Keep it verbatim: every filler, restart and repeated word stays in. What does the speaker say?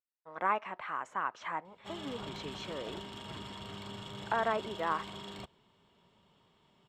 ร่ายคาถาสาปฉันให้ยืนอยู่เฉยๆอะไรอีกอ่ะ